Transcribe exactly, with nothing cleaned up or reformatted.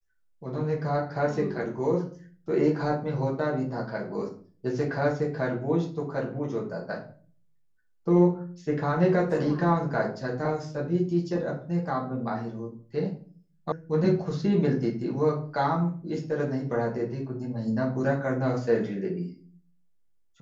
उन्होंने कहा ख से हम्म। खरगोश, तो एक हाथ में होता भी था खरगोश। जैसे ख से खरबूज तो खरबूज होता था। तो सिखाने का अच्छा। तरीका उनका अच्छा था। सभी टीचर अपने काम में माहिर होते, उन्हें खुशी मिलती थी। वह काम इस तरह नहीं पढ़ाते थे कि उन्हें महीना पूरा करना और सैलरी लेनी है।